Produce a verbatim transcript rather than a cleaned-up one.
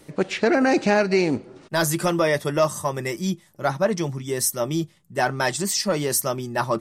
با چرا نکردیم؟ نزدیکان با آیت الله خامنه ای رهبر جمهوری اسلامی در مجلس شورای اسلامی نهاد